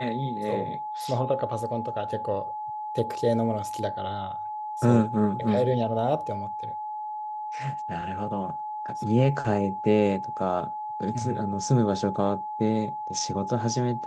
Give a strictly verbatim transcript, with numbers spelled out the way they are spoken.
え、いいね。スマホとかパソコンとか結構テック系のもの好きだから、そう、うんうん、変えるんやろうなって思ってる。なるほど。家変えてとか、うつ、うん、あの住む場所変わってで仕事始めて